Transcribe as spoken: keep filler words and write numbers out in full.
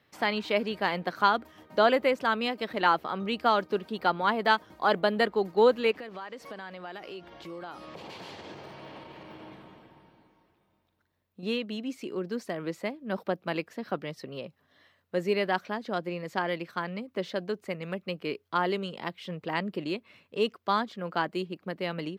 पाकिस्तानी शहरी का इंतखाब, दौलत इस्लामिया के खिलाफ अमरीका और तुर्की का मुआहिदा और बंदर को गोद लेकर वारिस बनाने वाला एक जोड़ा। ये बीबीसी उर्दू सर्विस है। नुखबत मलिक से खबरें सुनिए। वज़ीर दाखिला चौधरी निसार अली खान ने तशद्दुद से निमटने के आलमी एक्शन प्लान के लिए एक पाँच नुकाती हिकमत अमली